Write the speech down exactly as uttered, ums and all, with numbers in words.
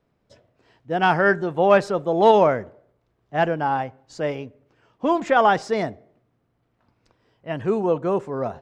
Then I heard the voice of the Lord, Adonai, saying, Whom shall I send? And who will go for us?